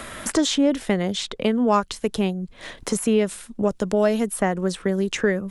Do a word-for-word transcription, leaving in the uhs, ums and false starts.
Just as she had finished, in walked the king to see if what the boy had said was really true.